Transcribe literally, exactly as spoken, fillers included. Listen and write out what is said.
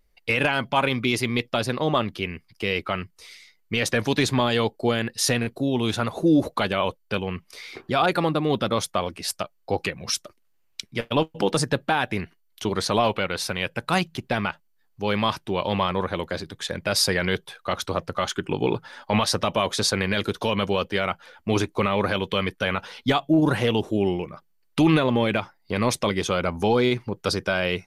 erään parin biisin mittaisen omankin keikan, miesten futismaajoukkueen sen kuuluisan huuhkajaottelun ja aika monta muuta nostalgista kokemusta. Ja lopulta sitten päätin suuressa laupeudessani, että kaikki tämä voi mahtua omaan urheilukäsitykseen tässä ja nyt kaksituhattakaksikymmentäluvulla. Omassa tapauksessani neljäkymmentäkolmevuotiaana, muusikkona, urheilutoimittajana ja urheiluhulluna. Tunnelmoida ja nostalgisoida voi, mutta sitä ei